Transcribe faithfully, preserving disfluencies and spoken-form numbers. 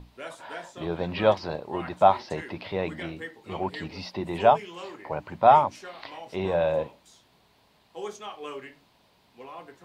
Les Avengers, au départ, ça a été créé avec des héros qui existaient déjà, pour la plupart. Et euh,